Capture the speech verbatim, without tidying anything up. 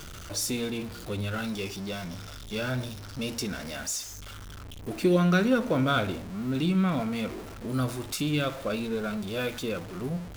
asili kwenye rangi ya kijani, yaani miti na nyasi. Ukiuangalia kwa mbali, mlima wa Meru unavutia kwa ile rangi yake ya blue